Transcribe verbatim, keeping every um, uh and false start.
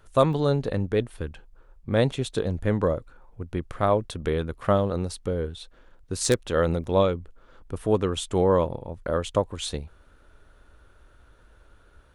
Thumberland and Bedford, Manchester and Pembroke would be proud to bear the crown and the spurs, the sceptre and the globe, before the restorer of aristocracy.